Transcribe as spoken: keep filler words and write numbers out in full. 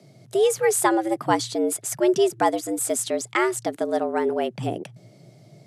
These were some of the questions Squinty's brothers and sisters asked of the little runaway pig.